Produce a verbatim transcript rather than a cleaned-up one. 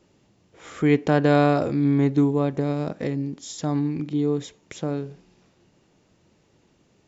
Fritada Medu Vada and Samgyeopsal